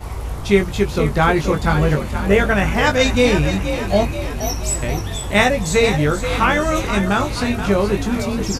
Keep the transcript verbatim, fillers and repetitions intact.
championship, so died a short time later. They are going to have a game on, okay, at Xavier. Hiram and Mount Saint Joe, the two teams who